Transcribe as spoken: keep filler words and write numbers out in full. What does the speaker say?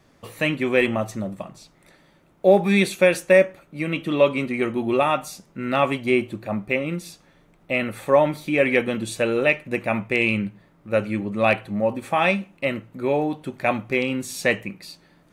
Thank you very much in advance. Obvious first step, you need to log into your Google Ads, navigate to campaigns, and from here you're going to select the campaign that you would like to modify and go to campaign settings.